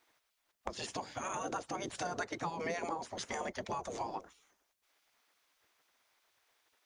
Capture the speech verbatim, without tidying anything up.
Dat is toch, uh, dat is toch iets dat, dat ik al meermaals waarschijnlijk heb laten vallen.